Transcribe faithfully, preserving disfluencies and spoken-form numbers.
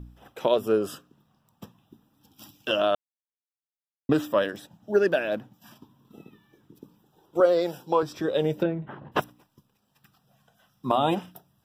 causes uh, misfires really bad. Rain, moisture, anything. Mine